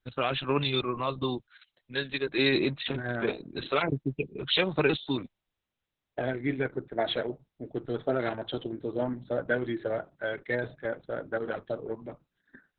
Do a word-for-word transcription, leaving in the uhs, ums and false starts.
ألفين وعشرة روني رونالدو. الناس دي كانت ايه انت شايف آه، الصراحه كنت شايفه فريق اسطوري. أنا الجيل ده كنت بعشقه، وكنت بتفرج على ماتشاته بانتظام، سواء دوري سواء آه، كاس سواء دوري أبطال أوروبا.